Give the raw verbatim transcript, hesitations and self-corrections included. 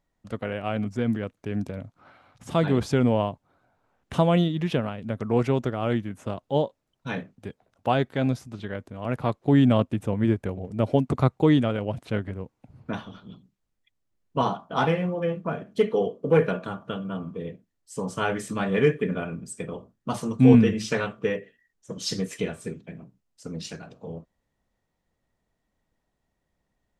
とかでああいうの全部やってみたいな作業はい。してるのはたまにいるじゃない。なんか路上とか歩いててさ、おっはい。てバイク屋の人たちがやってるの、あれかっこいいなっていつも見てて思う。な、ほんとかっこいいなで終わっちゃうけど。まあ、あれもね、まあ、結構覚えたら簡単なんで、そのサービスマニュアルっていうのがあるんですけど、まあその工程にうん。従って、その締め付けがするみたいな、それに従ってこう、